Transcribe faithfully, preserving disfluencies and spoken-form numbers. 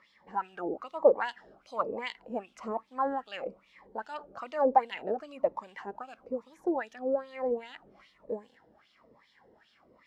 ทำดูก็ปรากฏว่าผลเนี่ยเห็นชัดมากเลยแล้วก็เขาเดินไปไหนก็จะมีแต่คนทักว่าแบบผิวเขาสวยจังเลยอะไรเงี้ย